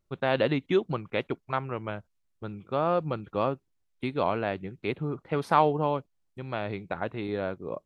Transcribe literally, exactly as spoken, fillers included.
người ta đã đi trước mình cả chục năm rồi mà mình có mình có chỉ gọi là những kẻ thu, theo sau thôi. Nhưng mà hiện tại thì uh,